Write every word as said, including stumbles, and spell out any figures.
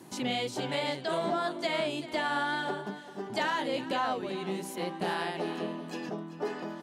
しめしめと思っていた誰かを許せたり